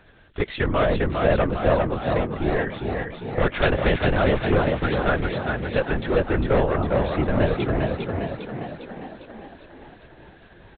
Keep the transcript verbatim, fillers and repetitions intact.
Fix your mind, your mind on the self of self here, here, here. Or try to think on how you feel the first time you step into it, then go and see the message.